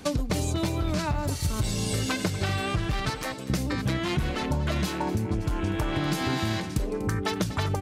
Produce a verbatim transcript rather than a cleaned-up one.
blow the whistle, we're out of time.